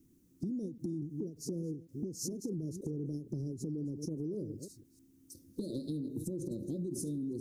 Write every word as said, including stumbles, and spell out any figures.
he might be, let's say, the second best quarterback behind someone like Trevor Lawrence. Yeah, and first off, I've been saying this